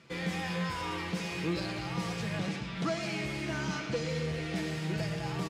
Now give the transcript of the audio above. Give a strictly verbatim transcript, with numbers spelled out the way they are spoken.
Let it all just rain on me. Let it all